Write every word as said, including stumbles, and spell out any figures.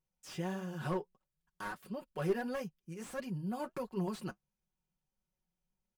छ्या हौ, आफ्नो पहिरनलाई यसरी नटोक्नुहोस् न।